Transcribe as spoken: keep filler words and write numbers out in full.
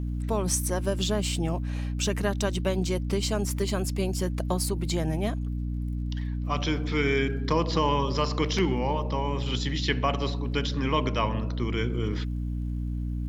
W Polsce we wrześniu przekraczać będzie tysiąc do tysiąca pięciuset osób dziennie? A czy to, co zaskoczyło, to rzeczywiście bardzo skuteczny lockdown, który